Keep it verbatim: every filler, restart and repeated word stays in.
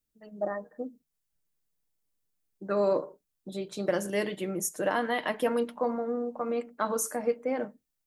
Lembrar que do jeitinho brasileiro de misturar, né? Aqui é muito comum comer arroz carreteiro.